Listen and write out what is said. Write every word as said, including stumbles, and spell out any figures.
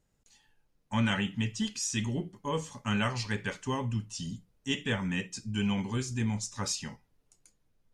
En arithmétique, ces groupes offrent un large répertoire d'outils et permettent de nombreuses démonstrations.